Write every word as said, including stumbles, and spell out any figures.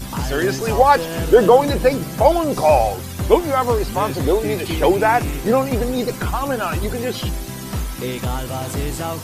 Seriously, watch. They're going to take phone calls. Don't you have a responsibility to show that? You don't even need to comment on it. You can just...